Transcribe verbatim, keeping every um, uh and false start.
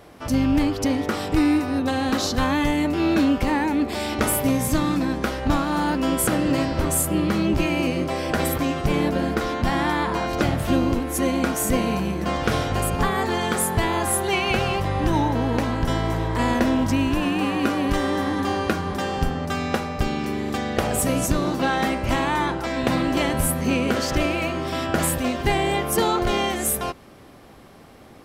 Dem ich dich überschreiben kann, dass die Sonne morgens in den Osten geht, dass die Ebbe nach der Flut sich sehnt, dass alles das liegt nur an dir, dass ich so weit kam und jetzt hier stehe, dass die Welt so